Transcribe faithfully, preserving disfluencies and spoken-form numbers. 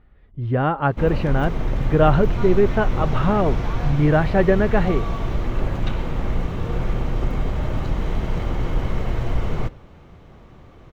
या आकर्षणात ग्राहक सेवेचा अभाव निराशाजनक आहे.